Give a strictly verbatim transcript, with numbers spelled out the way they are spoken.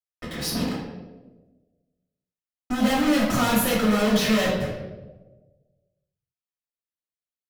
Well, definitely a classic road trip.